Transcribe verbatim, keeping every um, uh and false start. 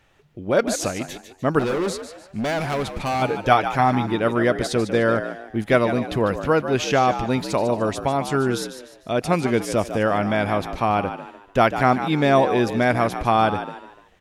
website. Remember those? madhouse pod dot com. You can get every episode there. We've got a link to our Threadless shop, links to all of our sponsors, uh, tons of good stuff there on madhouse pod dot com. Email is madhousepod